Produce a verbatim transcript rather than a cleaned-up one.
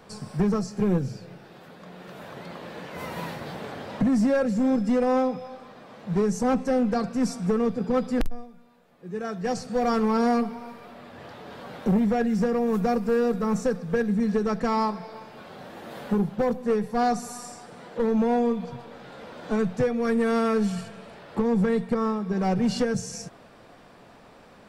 désastreuse. Plusieurs jours durant, des centaines d'artistes de notre continent et de la diaspora noire rivaliseront d'ardeur dans cette belle ville de Dakar pour porter face au monde un témoignage convaincant de la richesse